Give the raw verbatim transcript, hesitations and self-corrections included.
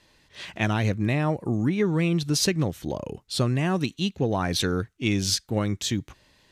And I have now rearranged the signal flow. So now the equalizer is going to